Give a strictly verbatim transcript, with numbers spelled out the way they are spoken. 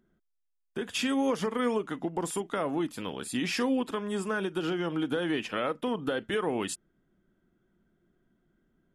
«Так чего ж рыло, как у барсука, вытянулось? Еще утром не знали, доживем ли до вечера, а тут до первого...»